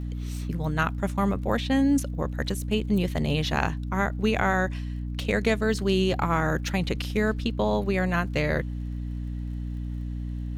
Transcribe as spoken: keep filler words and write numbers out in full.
you will not perform abortions or participate in euthanasia. Our, we are caregivers. We are trying to cure people. We are not there